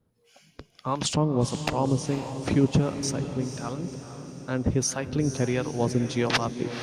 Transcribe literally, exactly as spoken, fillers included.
Armstrong was a promising future cycling talent, and his cycling career was in jeopardy.